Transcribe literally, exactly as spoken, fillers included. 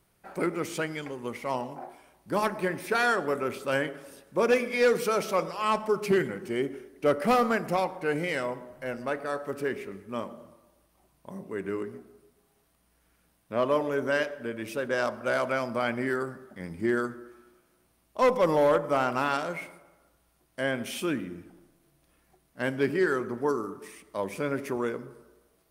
through the singing of the song. God can share with us things, but he gives us an opportunity to come and talk to him and make our petitions known. Aren't we doing it? Not only that, did he say, bow down thine ear and hear. Open, Lord, thine eyes and see, and to hear the words of Sennacherib